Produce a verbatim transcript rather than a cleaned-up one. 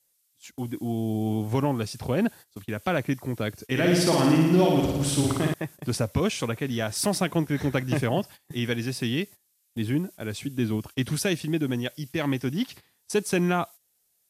Au, au volant de la Citroën, sauf qu'il n'a pas la clé de contact. Et là, il sort un énorme trousseau de sa poche sur laquelle il y a cent cinquante clés de contact différentes et il va les essayer les unes à la suite des autres. Et tout ça est filmé de manière hyper méthodique. Cette scène-là,